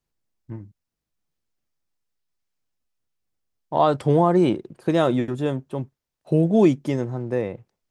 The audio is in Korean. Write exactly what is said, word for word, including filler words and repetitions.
음. 아, 동아리 그냥 요즘 좀 보고 있기는 한데